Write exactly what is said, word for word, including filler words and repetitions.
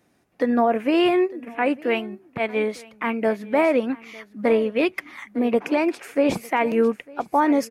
The Norwegian right-wing terrorist Anders Behring Breivik made a clenched fist salute upon his